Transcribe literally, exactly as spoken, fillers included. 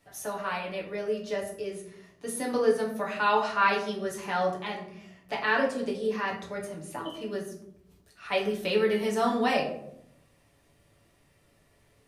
so high, and it really just is the symbolism for how high he was held and the attitude that he had towards himself. He was highly favored in his own way.